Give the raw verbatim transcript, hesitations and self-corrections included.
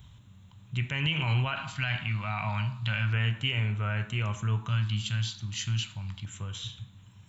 Depending on what flight you are on, the variety and variety of local dishes to choose from differs.